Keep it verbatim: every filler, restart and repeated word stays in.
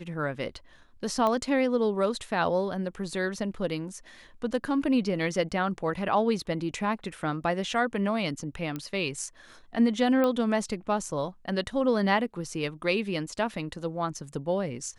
her of it, the solitary little roast fowl and the preserves and puddings, but the company dinners at Downport had always been detracted from by the sharp annoyance in Pam's face, and the general domestic bustle, and the total inadequacy of gravy and stuffing to the wants of the boys.